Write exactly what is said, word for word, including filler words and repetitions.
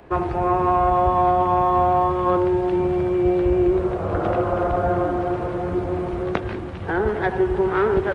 أم حسبتم أن